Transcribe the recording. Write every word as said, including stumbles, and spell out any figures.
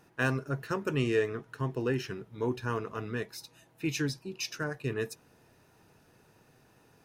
An accompanying compilation, "Motown Unmixed", features each track in its